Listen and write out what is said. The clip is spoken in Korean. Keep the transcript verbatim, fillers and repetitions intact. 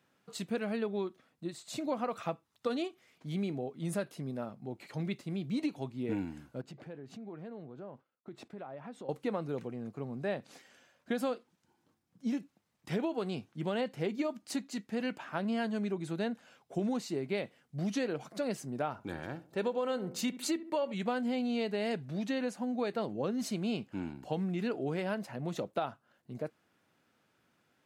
집회를 하려고 이제 신고를 하러 갔더니 이미 뭐 인사팀이나 뭐 경비팀이 미리 거기에 음. 집회를 신고를 해놓은 거죠. 그 집회를 아예 할 수 없게 만들어버리는 그런 건데, 그래서 일, 대법원이 이번에 대기업 측 집회를 방해한 혐의로 기소된 고모 씨에게 무죄를 확정했습니다. 네. 대법원은 집시법 위반 행위에 대해 무죄를 선고했던 원심이 음. 법리를 오해한 잘못이 없다. 그러니까